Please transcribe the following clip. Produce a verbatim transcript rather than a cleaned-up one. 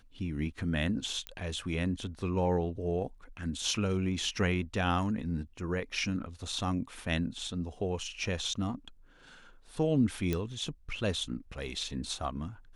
he recommenced as we entered the laurel walk and slowly strayed down in the direction of the sunk fence and the horse-chestnut. Thornfield is a pleasant place in summer.